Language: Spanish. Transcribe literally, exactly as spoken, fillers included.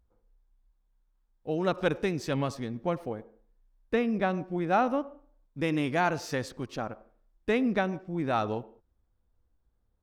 O una advertencia más bien. ¿Cuál fue? Tengan cuidado de negarse a escuchar. Tengan cuidado